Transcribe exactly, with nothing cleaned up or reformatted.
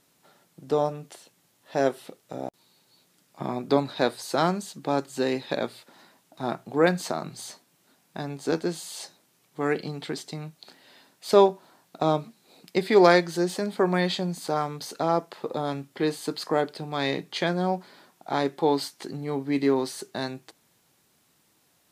don't have uh, uh, don't have sons, but they have uh, grandsons, and that is very interesting. So um, if you like this information, thumbs up, and please subscribe to my channel. I post new videos and